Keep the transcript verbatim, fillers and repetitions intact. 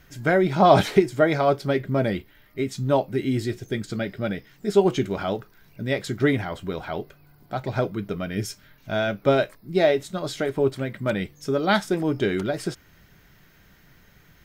It's very hard. It's very hard to make money. It's not the easiest of things to make money. This orchard will help, and the extra greenhouse will help. That'll help with the monies. Uh, but yeah, it's not as straightforward to make money. So the last thing we'll do, let's just...